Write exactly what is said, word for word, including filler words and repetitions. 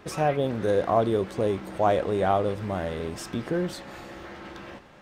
Just having the audio play quietly out of my speakers.